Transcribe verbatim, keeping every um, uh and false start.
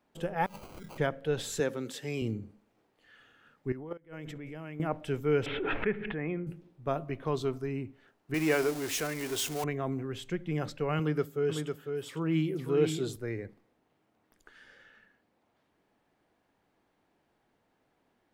to Acts chapter seventeen. We were going to be going up to verse fifteen, but because of the video that we've shown you this morning, I'm restricting us to only the first, only the first three, three verses there.